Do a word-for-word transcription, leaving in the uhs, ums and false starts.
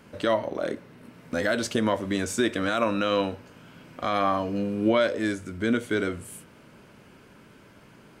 Y'all, like, like I just came off of being sick. I mean, I don't know uh, what is the benefit of